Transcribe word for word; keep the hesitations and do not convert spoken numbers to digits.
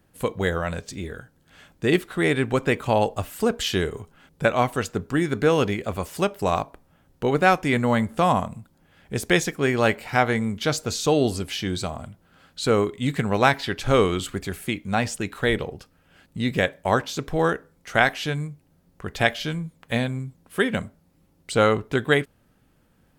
footwear on its ear. They've created what they call a flip shoe that offers the breathability of a flip-flop, but without the annoying thong. It's basically like having just the soles of shoes on. So you can relax your toes with your feet nicely cradled. You get arch support, traction, protection, and freedom. So they're great.